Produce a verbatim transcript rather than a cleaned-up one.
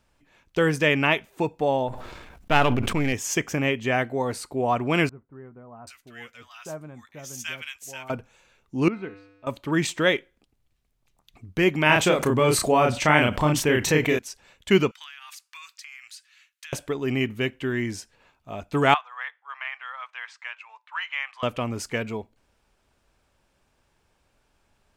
Thursday night football battle between a six and eight Jaguars squad, winners of three of their last four, a seven and seven Jets squad, losers of three straight. Big matchup for both squads trying to punch their tickets to the playoffs. Both teams desperately need victories uh, throughout the re- remainder of their schedule. Three games left on the schedule.